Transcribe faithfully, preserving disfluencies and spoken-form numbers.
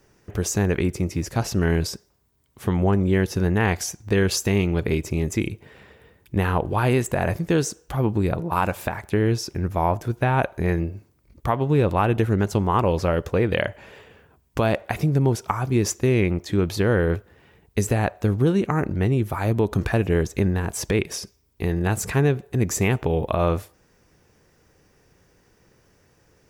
percent of A T and T's customers, from one year to the next, they're staying with A T and T. Now, why is that? I think there's probably a lot of factors involved with that, and probably a lot of different mental models are at play there. But I think the most obvious thing to observe is that there really aren't many viable competitors in that space. And that's kind of an example of